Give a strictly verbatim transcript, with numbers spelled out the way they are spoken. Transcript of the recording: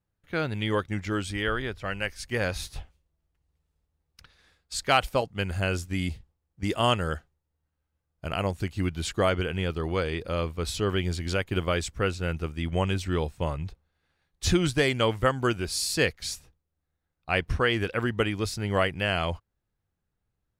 in the New York, New Jersey area. It's our next guest. Scott Feltman has the the honor, and I don't think he would describe it any other way, of uh, serving as Executive Vice President of the One Israel Fund. Tuesday, November the sixth, I pray that everybody listening right now